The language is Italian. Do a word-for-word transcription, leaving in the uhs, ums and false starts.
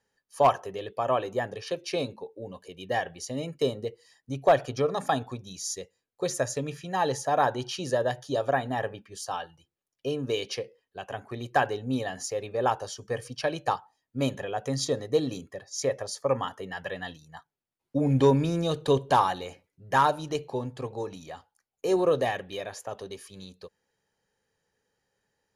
Forte delle parole di Andrei Shevchenko, uno che di derby se ne intende, di qualche giorno fa in cui disse «Questa semifinale sarà decisa da chi avrà i nervi più saldi». E invece la tranquillità del Milan si è rivelata superficialità, mentre la tensione dell'Inter si è trasformata in adrenalina. Un dominio totale, Davide contro Golia. Euroderby era stato definito.